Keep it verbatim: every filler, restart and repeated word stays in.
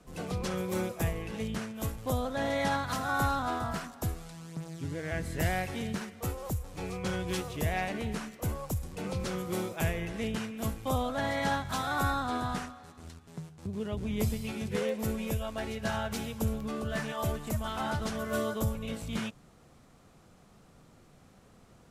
Ailino polea Rasaki Mugujari Mugu Ailino polea Muguraguye Minigi Bebu Yagamari Davi Mugulani Ochima Domoro Donisi